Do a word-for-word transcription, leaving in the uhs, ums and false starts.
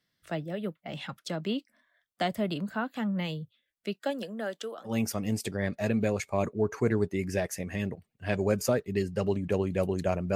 và Giáo dục Đại học cho biết, tại thời điểm khó khăn này, việc có những nơi trú ẩn. Links on Instagram at embellishpod or Twitter with the exact same handle. I have a website. It is w w w dot embellish